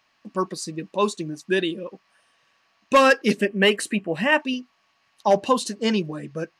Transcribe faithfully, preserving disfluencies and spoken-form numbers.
the purpose of posting this video. But if it makes people happy, I'll post it anyway. But